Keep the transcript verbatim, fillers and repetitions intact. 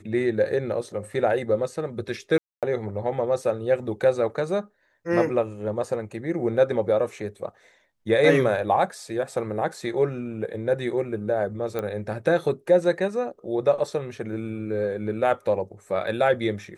ليه؟ لان اصلا في لعيبه مثلا بتشترط عليهم ان هم مثلا ياخدوا كذا وكذا، امم. مبلغ مثلا كبير، والنادي ما بيعرفش يدفع. يا اما ايوه. العكس يحصل، من العكس يقول النادي يقول للاعب مثلا انت هتاخد كذا كذا، وده اصلا مش اللي اللي اللاعب طلبه، فاللاعب يمشي.